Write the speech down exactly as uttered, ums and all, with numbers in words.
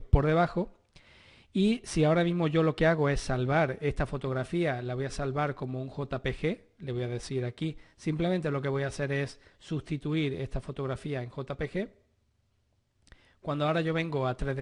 por debajo. Y si ahora mismo yo lo que hago es salvar esta fotografía, la voy a salvar como un J P G, le voy a decir aquí, simplemente lo que voy a hacer es sustituir esta fotografía en J P G. Cuando ahora yo vengo a tres D